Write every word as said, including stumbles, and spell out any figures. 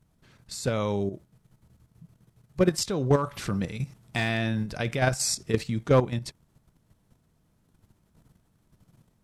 So, but it still worked for me. And I guess if you go into